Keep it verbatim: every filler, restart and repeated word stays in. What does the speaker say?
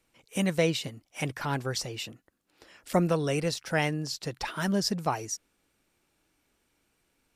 innovation, and conversation. From the latest trends to timeless advice,